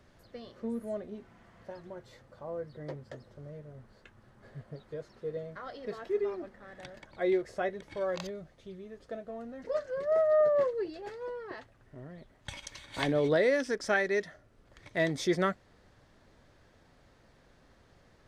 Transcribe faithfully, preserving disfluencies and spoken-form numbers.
Thanks. Who would want to eat that much collard greens and tomatoes? Just kidding. I'll eat Just lots kidding. of avocado. Are you excited for our new T V that's going to go in there? Woohoo! Yeah! Alright. I know Leia's excited, and she's not